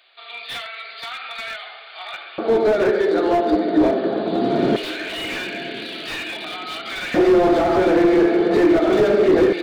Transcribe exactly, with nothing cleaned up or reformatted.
शुरुआत की बात जाते रहेंगे ये नकलियत की है।